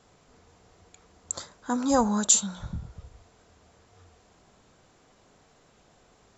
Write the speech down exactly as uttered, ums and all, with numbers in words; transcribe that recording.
а мне очень